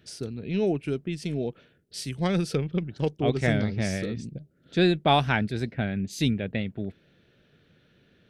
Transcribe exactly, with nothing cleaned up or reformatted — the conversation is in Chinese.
生了，因为我觉得毕竟我喜欢的成分比较多的是男生， okay, okay, 就是包含就是可能性的那一部分。